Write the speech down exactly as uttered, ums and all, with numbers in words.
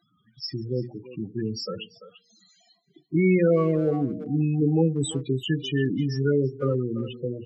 си знае колкото е бил САЩ. И а, не може да се отрече, че Израел прави неща в